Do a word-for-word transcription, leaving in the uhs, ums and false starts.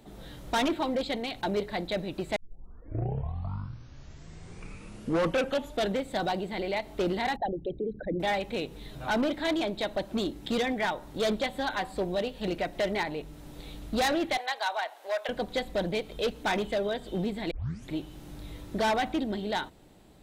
पाणी फाउंडेशनने आमिर खानच्या भेटीसाठी water cup स्पर्धेत सहभागी झालेल्या तेल्हारा तालुक्यातील खंडाळा येथे आमिर खान यांच्या पत्नी किरण राव यांच्यासह आज सोमवारी हेलिकॉप्टरने आले। यावेळी त्यांना गावात वॉटर कपच्या स्पर्धेत एक पाणी चळवळ उभी झाली। गावातील महिला